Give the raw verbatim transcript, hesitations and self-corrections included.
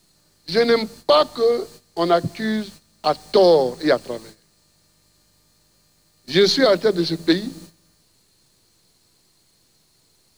Je n'aime pas qu'on accuse à tort et à travers. Je suis à la tête de ce pays.